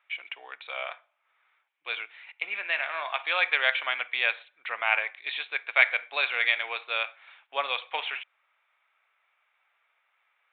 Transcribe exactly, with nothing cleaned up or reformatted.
towards uh, Blizzard. And even then, I don't know, I feel like the reaction might not be as dramatic. It's just like the fact that Blizzard, again, it was the one of those posters